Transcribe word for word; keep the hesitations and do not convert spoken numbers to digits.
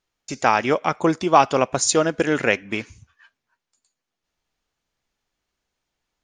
Universitario ha coltivato la passione per il rugby.